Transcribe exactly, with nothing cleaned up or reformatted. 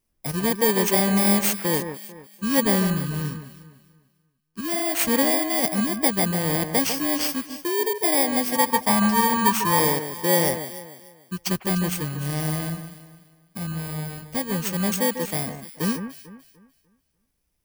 ありがとうございますと言えばいいのに。いやー、それはね、あなたがね、私を知っているから面白く感じるんですよって言っちゃったんですよね。あのー、多分その生徒さん、え